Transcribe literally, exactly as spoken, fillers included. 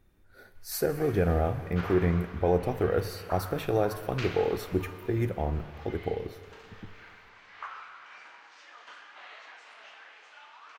Several genera, including Bolitotherus, are specialized fungivores which feed on polypores.